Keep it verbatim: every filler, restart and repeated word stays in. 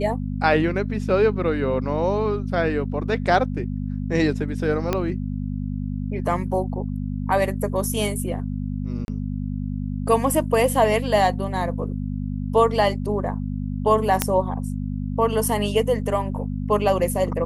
¿Ya? Hay un episodio, pero yo no, o sea, yo por descarte. Y ese episodio no me lo vi. Yo tampoco. A ver, te tocó ciencia. Mm, ¿Cómo se puede saber la edad de un árbol? Por la altura, por las hojas, por los anillos del tronco, por la dureza del tronco.